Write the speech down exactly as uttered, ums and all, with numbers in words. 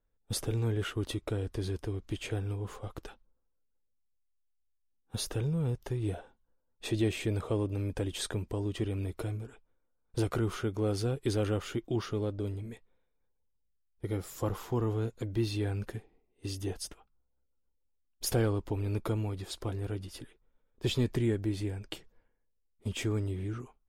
Остальное лишь вытекает из этого печального факта. Остальное — это я, сидящий на холодном металлическом полу тюремной камеры, закрывший глаза и зажавший уши ладонями. Такая фарфоровая обезьянка из детства. Стояла, помню, на комоде в спальне родителей. Точнее, три обезьянки. Ничего не вижу,